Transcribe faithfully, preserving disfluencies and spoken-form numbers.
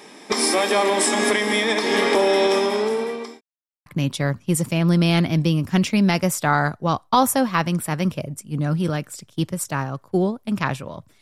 Nature. He's a family man, and being a country megastar while also having seven kids, you know he likes to keep his style cool and casual.